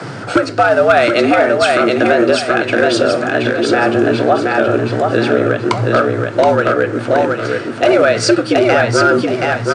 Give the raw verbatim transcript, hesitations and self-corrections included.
Which, by the way, inherits from the Venn dispatcher, so imagine there's a lot of code that is rewritten, that is rewritten, already written, already written. Anyway, SimpleKDApp runs